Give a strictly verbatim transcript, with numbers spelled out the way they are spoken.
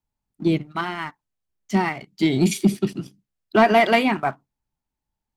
เย็นมาก ใช่ จริง แล้ว แล้ว แล้วอย่างแบบ